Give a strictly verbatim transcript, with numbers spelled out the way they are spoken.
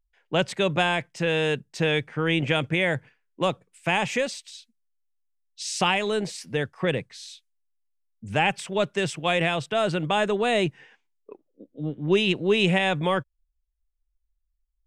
Let's go back to, to Karine Jean-Pierre. Look, fascists silence their critics. That's what this White House does. And by the way, we we have Mark